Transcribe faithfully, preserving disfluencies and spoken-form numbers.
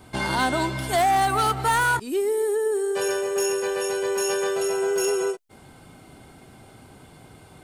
I don't care about you.